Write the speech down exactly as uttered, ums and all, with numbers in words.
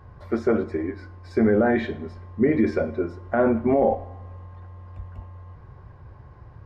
facilities, simulations, media centers, and more.